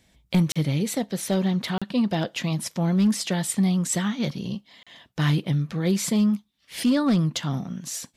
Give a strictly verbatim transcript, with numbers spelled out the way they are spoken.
In today's episode, I'm talking about transforming stress and anxiety by embracing feeling tones.